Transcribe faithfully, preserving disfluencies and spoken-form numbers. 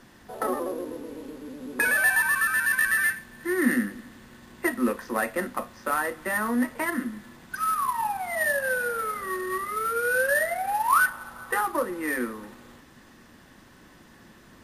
Hmm. It looks like an upside-down M. W.